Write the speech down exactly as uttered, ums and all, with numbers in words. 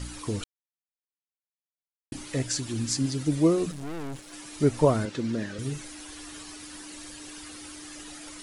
Of course, the exigencies of the world will require to marry.